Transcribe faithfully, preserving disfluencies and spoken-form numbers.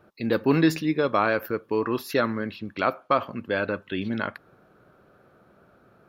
In der Bundesliga war er für Borussia Mönchengladbach und Werder Bremen aktiv.